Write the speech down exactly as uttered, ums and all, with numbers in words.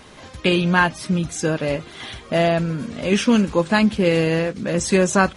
قیمت میگذاره. ایشون گفتن که سیاست